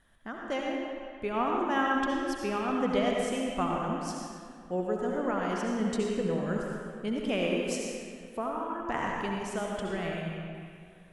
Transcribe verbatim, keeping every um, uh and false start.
Out there, beyond the mountains, beyond the Dead Sea bottoms, over the horizon and to the north, in the caves, far back in the subterranean,